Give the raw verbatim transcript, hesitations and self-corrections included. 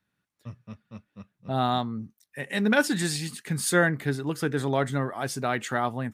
um, and the message is he's concerned because it looks like there's a large number of Aes Sedai traveling